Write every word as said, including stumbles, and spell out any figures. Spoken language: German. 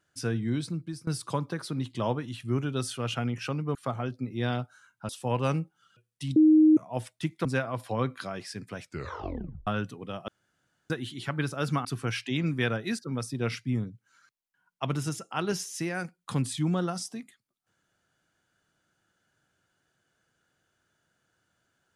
seriösen Business-Kontext und ich glaube, ich würde das wahrscheinlich schon über Verhalten eher herausfordern, die auf TikTok sehr erfolgreich sind, vielleicht halt oder ich, ich habe mir das alles mal zu verstehen, wer da ist und was die da spielen. Aber das ist alles sehr consumerlastig.